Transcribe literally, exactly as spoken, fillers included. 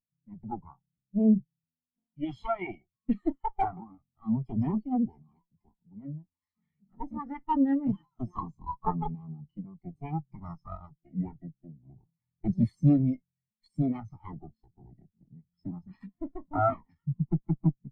行こうか。うん。いらっしゃい。あの、あの人寝起きなんだよね。ごめんね。私は若干眠い。そうそう。あのね、昨日手伝ってくださいって言われてるの。別に普通に、普通に朝早く起きたところですよね。すいません。はい。